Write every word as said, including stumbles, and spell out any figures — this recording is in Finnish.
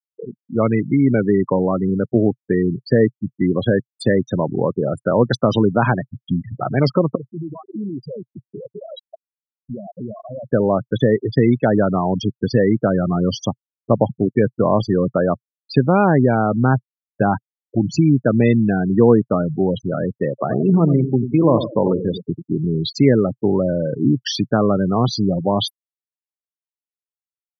Jani, viime viikolla niin me puhuttiin seitsemänkymmentä-seitsemänkymmentäseitsemän-vuotiaista. Ja oikeastaan se oli vähän ehkä kiihtää. Meidän olisi kannattaa puhua yli seitsemänkymmentä-vuotiaista. Ja, ja ajatellaan, että se, se ikäjana on sitten se ikäjana, jossa tapahtuu tiettyjä asioita. Ja se vääjäämättä, kun siitä mennään joitain vuosia eteenpäin, ihan niin kuin tilastollisestikin, niin siellä tulee yksi tällainen asia vasta.